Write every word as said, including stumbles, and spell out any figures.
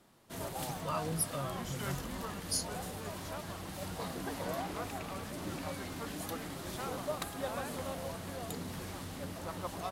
Flowers, uh,